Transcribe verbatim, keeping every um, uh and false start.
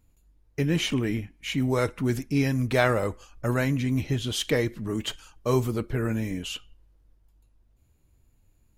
Initially, she worked with Ian Garrow arranging his escape route over the Pyrenees.